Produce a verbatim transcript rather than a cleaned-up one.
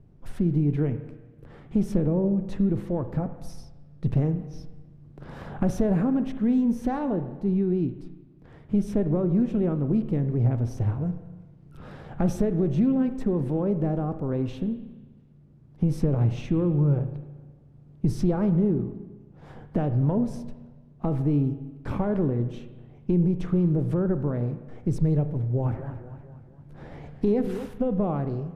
How few do you drink? He said, oh, two to four cups, depends. I said, how much green salad do you eat? He said, well, usually on the weekend we have a salad. I said, would you like to avoid that operation? He said, I sure would. You see, I knew that most of the cartilage in between the vertebrae is made up of water. If the body